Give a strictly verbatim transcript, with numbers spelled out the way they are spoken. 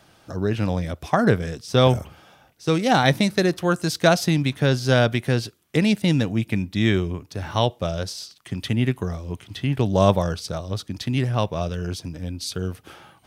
originally a part of it. So, yeah. so yeah, I think that it's worth discussing because uh, because anything that we can do to help us continue to grow, continue to love ourselves, continue to help others, and, and serve